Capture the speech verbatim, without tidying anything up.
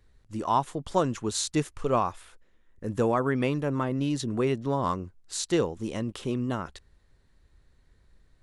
The awful plunge was stiff put off, and though I remained on my knees and waited long, still the end came not.